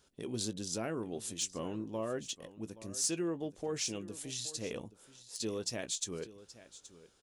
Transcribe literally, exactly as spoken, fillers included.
It was a desirable fishbone, large, with a considerable portion of the fish's tail still attached to it.